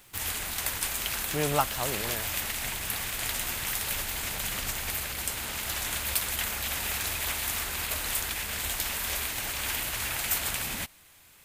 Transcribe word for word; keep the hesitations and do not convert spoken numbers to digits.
มึงรักเขาอยู่นี่นะ